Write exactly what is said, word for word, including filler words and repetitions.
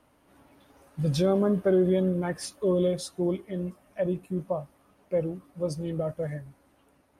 The German-Peruvian Max Uhle School in Arequipa, Peru was named after him.